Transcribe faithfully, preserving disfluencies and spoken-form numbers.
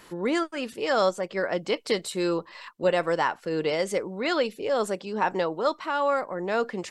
really feels like you're addicted to whatever that food is. It really feels like you have no willpower or no control